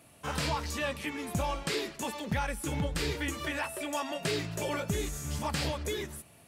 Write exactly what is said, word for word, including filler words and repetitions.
À croire que j'ai un Gremlins dans le hit. Pose ton garé sur mon hit. Fais une fellation à mon hit. Pour le hit, j'vois trop de hits.